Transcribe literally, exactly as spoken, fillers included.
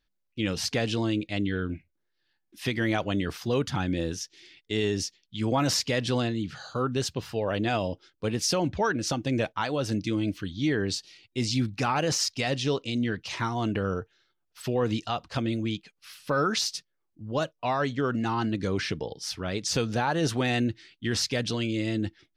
you know, scheduling and you're figuring out when your flow time is, is you want to schedule in. You've heard this before, I know, but it's so important. It's something that I wasn't doing for years, is you've got to schedule in your calendar for the upcoming week first. What are your non-negotiables, right? So that is when you're scheduling in